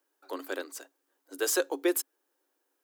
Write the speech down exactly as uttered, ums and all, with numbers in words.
konference. Zde se opět